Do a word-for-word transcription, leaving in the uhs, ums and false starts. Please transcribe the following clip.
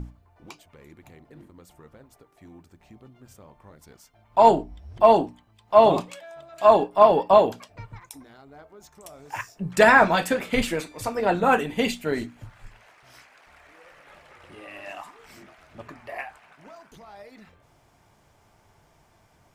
which bay became infamous for events that fueled the Cuban Missile Crisis. Oh, oh, oh, oh, oh, oh. Now that was close. Damn, I took history. It's something I learned in history. Yeah, look at that. Well played.